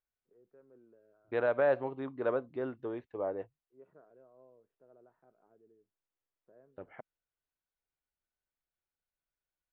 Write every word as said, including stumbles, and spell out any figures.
إيه، تعمل آه، جرابات، ممكن تجيب جرابات جلد ويكتب عليها. يحرق عليها، اه يشتغل عليها حرق عادي ليه. فاهم. طب